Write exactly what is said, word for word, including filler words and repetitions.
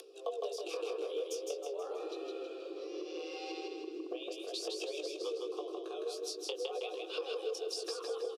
oldest cattle breeds in the world. Raised for centuries on the coasts and rugged highlands of Scotland.